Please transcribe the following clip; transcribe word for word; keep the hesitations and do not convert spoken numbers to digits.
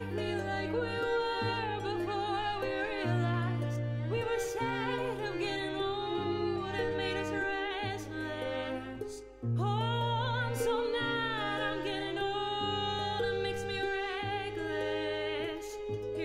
me like we were before we realized we were sad of getting old. It made us restless. Oh, I'm so mad I'm getting old. It makes me